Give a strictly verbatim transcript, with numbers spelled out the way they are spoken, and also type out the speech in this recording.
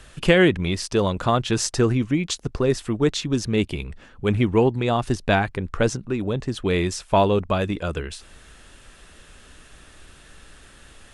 He carried me, still unconscious, till he reached the place for which he was making, when he rolled me off his back and presently went his ways, followed by the others.